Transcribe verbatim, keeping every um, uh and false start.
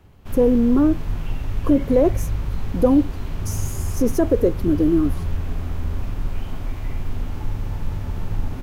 tellement complexe. Donc, c'est ça peut-être qui m'a donné envie.